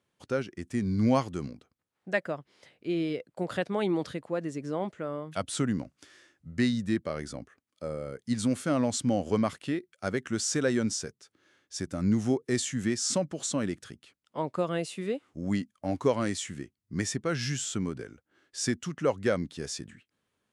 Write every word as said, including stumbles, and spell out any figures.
Le reportage était noir de monde. D'accord. Et concrètement, ils montraient quoi, des exemples? Absolument. B I D, par exemple. Euh, ils ont fait un lancement remarqué avec le C-Lion sept. C'est un nouveau S U V cent pour cent électrique. Encore un S U V? Oui, encore un S U V. Mais c'est pas juste ce modèle. C'est toute leur gamme qui a séduit.